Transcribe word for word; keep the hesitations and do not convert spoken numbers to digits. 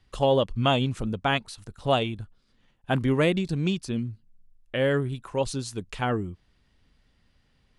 call up Maine from the banks of the Clyde, and be ready to meet him ere he crosses the Carrow.